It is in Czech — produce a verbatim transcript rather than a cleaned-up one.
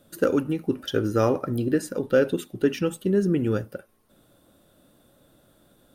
jste odněkud převzal a nikde se o této skutečnosti nezmiňujete.